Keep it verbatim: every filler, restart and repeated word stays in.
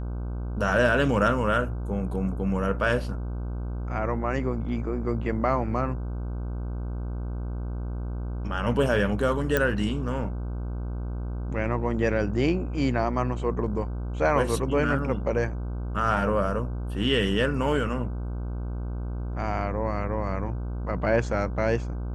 Dale, dale, moral, moral. Con, con, con moral para esa. Claro, mano, ¿y con, y con, y con quién vamos, mano? Mano, pues habíamos quedado con Geraldine, ¿no? Bueno, con Geraldine y nada más nosotros dos. O sea, Pues nosotros sí, dos y nuestras mano. parejas. Claro, claro. Sí, ella es el novio, ¿no? Claro, claro, claro. Va para esa, para esa.